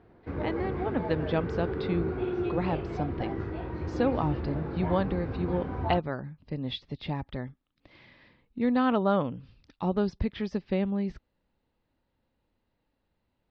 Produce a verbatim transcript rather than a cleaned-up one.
And then one of them jumps up to grab something. So often, you wonder if you will ever finish the chapter. You're not alone. All those pictures of families